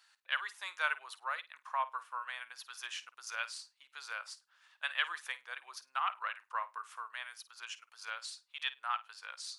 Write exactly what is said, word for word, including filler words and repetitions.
Everything that it was right and proper for a man in his position to possess, he possessed, and everything that it was not right and proper for a man in his position to possess, he did not possess.